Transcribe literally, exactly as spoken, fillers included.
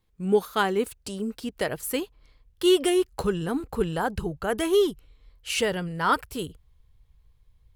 مخالف ٹیم کی طرف سے کی گئی کھلم کھلا دھوکہ دہی شرمناک تھی۔